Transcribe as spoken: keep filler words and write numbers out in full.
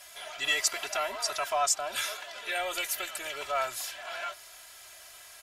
Did you expect the time, such a fast time? Yeah, I was expecting it because